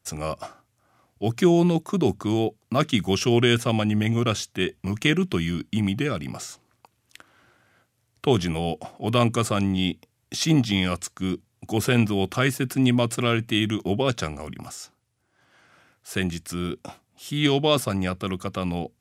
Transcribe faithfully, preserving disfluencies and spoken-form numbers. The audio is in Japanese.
すが、お経の功徳を亡きご奨励様に巡らして向けるという意味であります。当時のお檀家さんに信心厚くご先祖を大切に祀られているおばあちゃんがおります。先日、ひいおばあさんにあたる方の